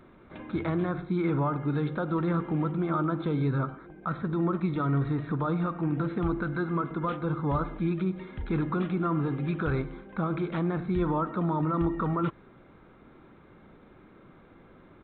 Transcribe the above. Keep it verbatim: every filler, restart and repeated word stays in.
कि N F C award गुज़श्ता दौरे हुकूमत में आना चाहिए था। असद उमर की जानिब से सूबाई हुकूमतों से मुतअद्दिद मरतबा दरख्वास्त की गई कि रुकन की नामजदगी करें ताकि एन एफ सी अवार्ड का मामला मुकम्मल